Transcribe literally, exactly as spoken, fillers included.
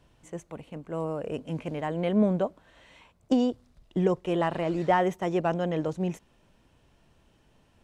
Por ejemplo, en, en general en el mundo, y lo que la realidad está llevando en el dos mil